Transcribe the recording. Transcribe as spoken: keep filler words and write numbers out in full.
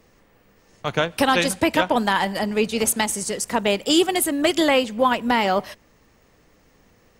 Okay. Can I just pick yeah. up on that and, and read you this message that's come in? Even as a middle-aged white male